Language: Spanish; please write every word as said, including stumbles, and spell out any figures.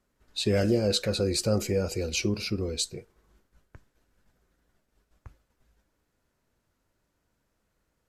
Se halla a escasa distancia hacia el sur-suroeste.